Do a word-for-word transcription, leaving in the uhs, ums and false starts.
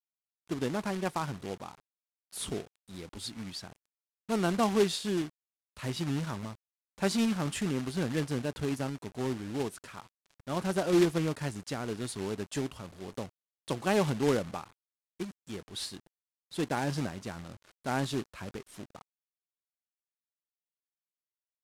对不对？那他应该发很多吧？错，也不是玉山。那难道会是台新银行吗？台新银行去年不是很认真的在推一张狗狗 Rewards 卡，然后他在二月份又开始加了这所谓的揪团活动，总该有很多人吧？诶，也不是。所以答案是哪一家呢？答案是台北富邦。